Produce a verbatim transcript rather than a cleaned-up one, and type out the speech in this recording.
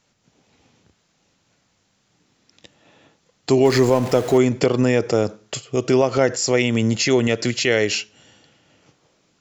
Тоже вам такой интернета, то ты лагать своими ничего не отвечаешь.